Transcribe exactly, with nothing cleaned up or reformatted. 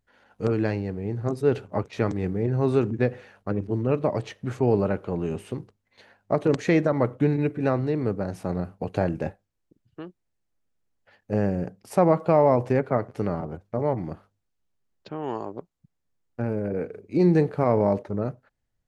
Öğlen yemeğin hazır, akşam yemeğin hazır. Bir de hani bunları da açık büfe olarak alıyorsun. Atıyorum şeyden bak, gününü planlayayım mı ben sana otelde? Hı? Ee, sabah kahvaltıya kalktın abi, tamam mı? Tamam abi. Ee, indin kahvaltına.